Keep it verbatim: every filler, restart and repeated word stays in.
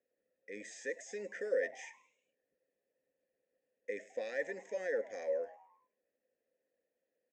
a six in courage, a five in firepower,